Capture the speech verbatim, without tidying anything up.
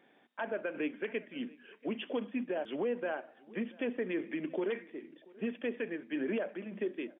other than the executive, which considers whether this person has been corrected, this person has been rehabilitated,